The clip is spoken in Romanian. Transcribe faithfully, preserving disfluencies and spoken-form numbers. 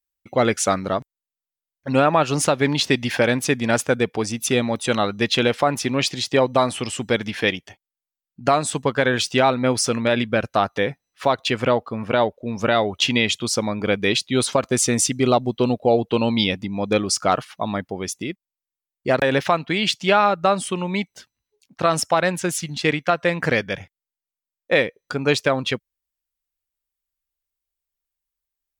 cu Alexandra, noi am ajuns să avem niște diferențe din astea de poziție emoțională. Deci elefanții noștri știau dansuri super diferite. Dansul pe care îl știa al meu se numea libertate, fac ce vreau când vreau, cum vreau, cine ești tu să mă îngrădești. Eu sunt foarte sensibil la butonul cu autonomie din modelul Scarf, am mai povestit. Iar elefantul ei știa dansul numit transparență, sinceritate, încredere. E, când ăștia au început